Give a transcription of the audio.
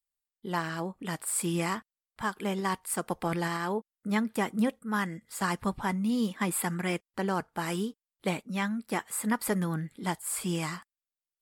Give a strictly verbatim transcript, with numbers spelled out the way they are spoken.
ลาวรัสเซียพรรคและรัฐสปปลาวยังจะยึดมั่นสายพัวพันธ์นี้ให้สำเร็จตลอดไปและยังจะสนับสนุนรัสเซีย